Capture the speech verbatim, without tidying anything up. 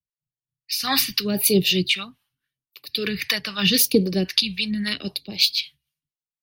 Są sytuacje w życiu, w których te towarzyskie dodatki winny odpaść